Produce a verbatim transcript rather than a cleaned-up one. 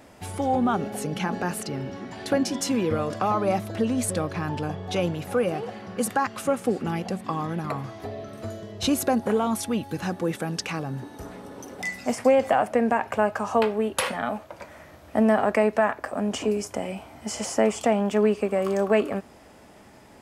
Four months in Camp Bastion, twenty-two-year-old R A F police dog handler Jamie Freer is back for a fortnight of R and R. She spent the last week with her boyfriend Callum. It's weird that I've been back like a whole week now and that I go back on Tuesday. It's just so strange. A week ago you were waiting.